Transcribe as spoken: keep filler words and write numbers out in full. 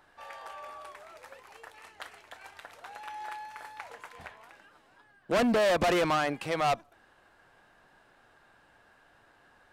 One day a buddy of mine came up